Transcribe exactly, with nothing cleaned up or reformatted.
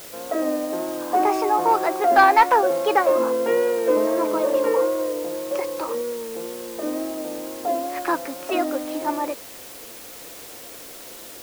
私の方がずっとあなたを好きだよ。どこよりもずっと深く強く刻まれ